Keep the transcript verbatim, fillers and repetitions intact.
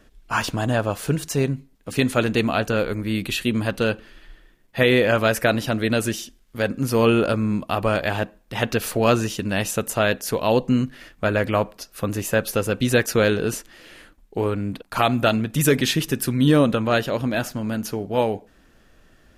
ah, ich meine, er war fünfzehn, auf jeden Fall in dem Alter irgendwie geschrieben hätte, hey, er weiß gar nicht, an wen er sich wenden soll, ähm, aber er hat, hätte vor, sich in nächster Zeit zu outen, weil er glaubt von sich selbst, dass er bisexuell ist, und kam dann mit dieser Geschichte zu mir, und dann war ich auch im ersten Moment so, wow,